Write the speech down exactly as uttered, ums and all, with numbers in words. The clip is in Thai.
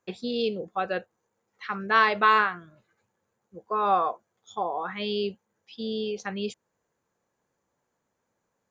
ที่หนูพอจะทำได้บ้าง หนูก็ขอให้พี่ซันนี่